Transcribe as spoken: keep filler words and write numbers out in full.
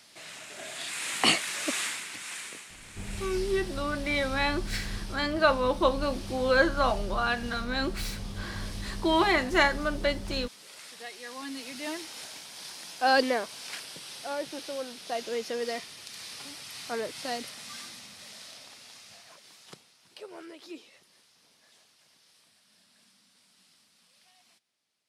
คิดดูดิแม่งแม่งกลับมาคบกับกูแค่สองวันนะแม่งกูเห็นแชทมันไปจีบ Is that your one that you're doing? Uh no. Oh, it's just the one sideways over there on its side. Come on, Nikki.